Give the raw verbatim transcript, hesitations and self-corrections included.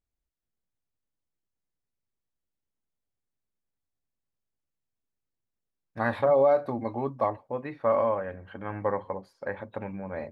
يعني هيحرقوا وقت ومجهود على الفاضي، فاه يعني خلينا من بره خلاص، اي حتة مضمونة يعني.